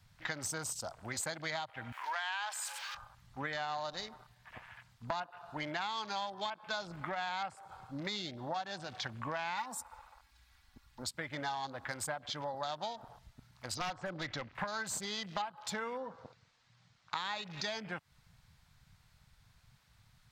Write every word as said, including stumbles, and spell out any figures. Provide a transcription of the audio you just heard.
consists of. We said we have to grasp reality, but we now know what does grasp mean. What is it to grasp? We're speaking now on the conceptual level. It's not simply to perceive, but to identify.